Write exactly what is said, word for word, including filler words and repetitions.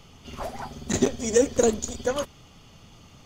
Fidel, tranquilo.